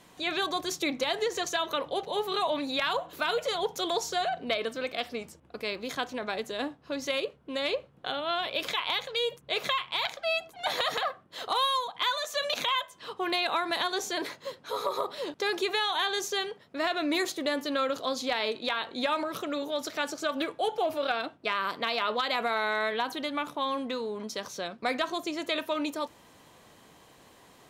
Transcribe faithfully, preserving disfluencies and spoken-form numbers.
Je wilt dat de studenten zichzelf gaan opofferen om jouw fouten op te lossen? Nee, dat wil ik echt niet. Oké, okay, wie gaat er naar buiten? José? Nee? Uh, ik ga echt niet. Ik ga echt niet. Oh, Allison die gaat. Oh nee, arme Allison. Oh, dankjewel, Allison. We hebben meer studenten nodig als jij. Ja, jammer genoeg, want ze gaat zichzelf nu opofferen. Ja, nou ja, whatever. Laten we dit maar gewoon doen, zegt ze. Maar ik dacht dat hij zijn telefoon niet had.